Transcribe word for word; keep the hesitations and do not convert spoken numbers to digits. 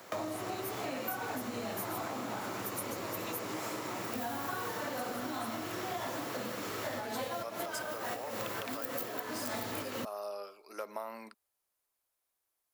Le manque